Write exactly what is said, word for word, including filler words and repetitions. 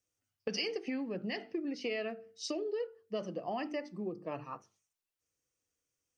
It ynterview wurdt net publisearre sûnder dat er de eintekst goedkard hat.